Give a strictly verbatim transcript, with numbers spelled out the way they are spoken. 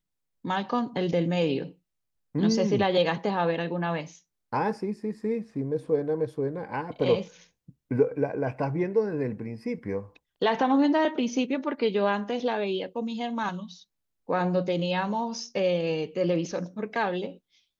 Malcolm, el del medio. No sé si Mm, la llegaste a ver alguna vez. Ah, sí, sí, sí, sí, me suena, me suena. Ah, pero Es, lo- la, la estás viendo desde el principio. la estamos viendo desde el principio porque yo antes la veía con mis hermanos cuando teníamos eh, televisor por cable